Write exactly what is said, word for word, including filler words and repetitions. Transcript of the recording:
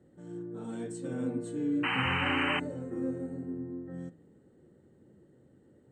I turn to heaven.